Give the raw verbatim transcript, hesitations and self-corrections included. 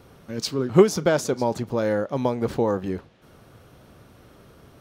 It's really Who's the best at multiplayer among the four of you?